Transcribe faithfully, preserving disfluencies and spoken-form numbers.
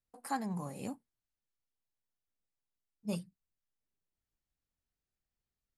하는 거예요? 네.